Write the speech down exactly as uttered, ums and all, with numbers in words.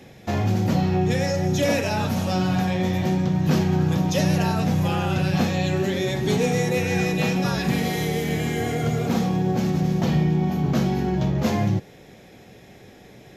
In Jedi fire, the Jedi fire repeating in my